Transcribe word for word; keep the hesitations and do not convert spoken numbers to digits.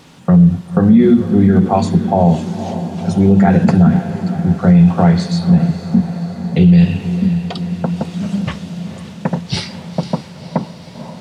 from, from you through your Apostle Paul as we look at it tonight. We pray in Christ's name. Amen.